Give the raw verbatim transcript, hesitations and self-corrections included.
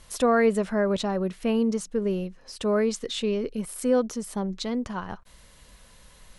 stories of her which I would fain disbelieve, stories that she is sealed to some Gentile.